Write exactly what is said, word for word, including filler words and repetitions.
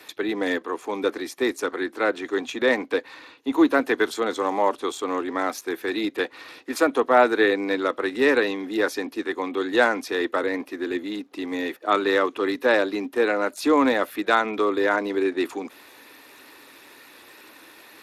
Esprime profonda tristezza per il tragico incidente in cui tante persone sono morte o sono rimaste ferite. Il Santo Padre nella preghiera invia sentite condoglianze ai parenti delle vittime, alle autorità e all'intera nazione, affidando le anime dei defunti